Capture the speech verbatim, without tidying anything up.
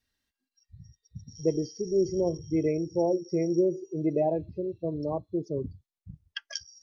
The distribution of the rainfall changes in the direction from north to south.